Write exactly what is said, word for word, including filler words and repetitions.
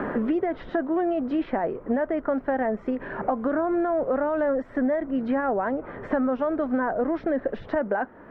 Widać szczególnie dzisiaj na tej konferencji ogromną rolę synergii działań samorządów na różnych szczeblach.